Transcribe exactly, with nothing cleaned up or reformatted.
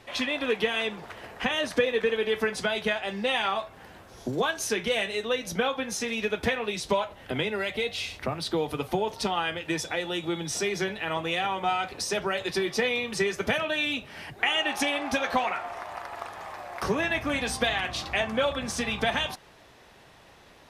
Into the game has been a bit of a difference maker, and now once again it leads Melbourne City to the penalty spot. Amina Rekic trying to score for the fourth time this A-League women's season, and on the hour mark separate the two teams. Here's the penalty, and it's into the corner. Clinically dispatched, and Melbourne City perhaps